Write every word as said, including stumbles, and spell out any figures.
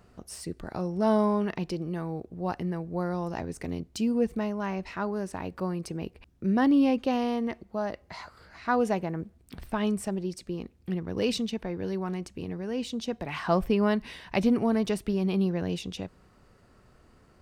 felt super alone. I didn't know what in the world I was going to do with my life. How was I going to make money again? What, how was I going to find somebody to be in, in a relationship? I really wanted to be in a relationship, but a healthy one. I didn't want to just be in any relationship.